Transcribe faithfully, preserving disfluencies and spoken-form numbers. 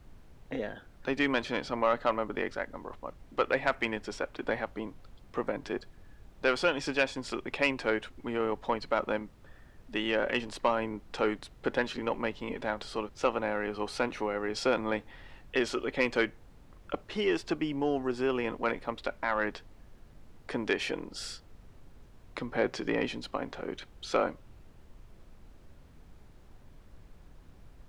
Yeah. They do mention it somewhere. I can't remember the exact number of my, but they have been intercepted. They have been prevented. There were certainly suggestions that the cane toad, your point about them, the uh, Asian spine toads potentially not making it down to sort of southern areas or central areas, certainly, is that the cane toad appears to be more resilient when it comes to arid conditions compared to the Asian spine toad. So